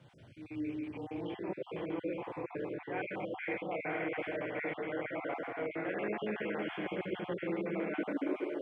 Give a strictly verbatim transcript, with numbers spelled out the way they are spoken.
y